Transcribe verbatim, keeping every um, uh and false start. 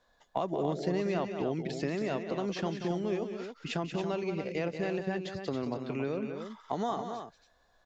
Abi on sene mi yaptı? on bir sene mi yaptı? Adamın şampiyonluğu yok. Bir Şampiyonlar Ligi yarı finaline falan çıktı sanırım, hatırlıyorum. Ama